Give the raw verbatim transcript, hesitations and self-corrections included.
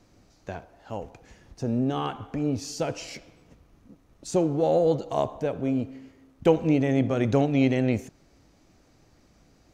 that help. To not be such, so walled up that we don't need anybody, don't need anything.